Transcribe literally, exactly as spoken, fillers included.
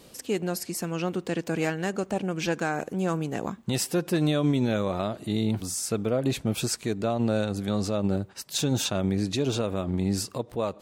Wszystkie jednostki samorządu terytorialnego Tarnobrzega nie ominęła. Niestety nie ominęła i zebraliśmy wszystkie dane związane z czynszami, z dzierżawami, z opłatami,